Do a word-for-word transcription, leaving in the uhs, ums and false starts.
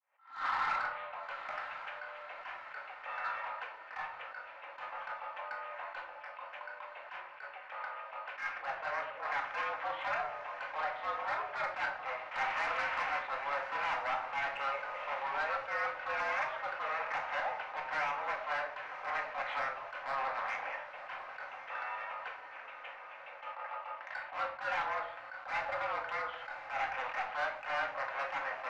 Hacemos una preinfusión por aquí, muy importante, hacerlo como se mueve con agua para que según lo que podamos coger el café o podamos hacer una extracción o una homogénea. Esperamos cuatro minutos para que el café quede completamente